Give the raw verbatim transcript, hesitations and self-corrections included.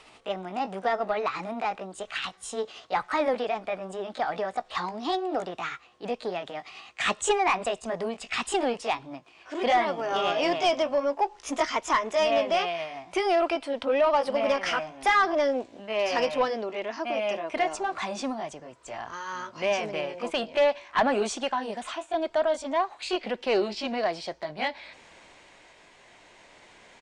때문에 누구하고 뭘 나눈다든지 같이 역할놀이를 한다든지 이렇게 어려워서 병행놀이다 이렇게 이야기해요. 같이는 앉아있지만 놀지 같이 놀지 않는 그렇더라고요. 그런, 예, 이때 애들 보면 꼭 진짜 같이 앉아있는데 네, 네. 등 이렇게 돌려가지고 네, 그냥 네. 각자 그냥 네. 자기 좋아하는 놀이를 하고 네. 있더라고요. 그렇지만 관심을 가지고 있죠. 아, 관심을 네, 네. 그래서 거군요. 이때 아마 요 시기가 얘가 살성에 떨어지나 혹시 그렇게 의심을 가지셨다면